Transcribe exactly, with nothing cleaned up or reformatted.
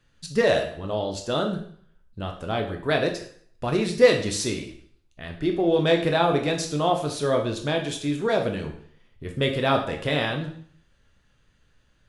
He's dead when all's done. Not that I regret it, but he's dead, you see, and people will make it out against an officer of His Majesty's revenue, if make it out they can.